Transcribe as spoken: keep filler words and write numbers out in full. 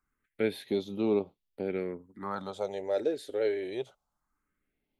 Pues que es duro, pero lo de los animales, revivir.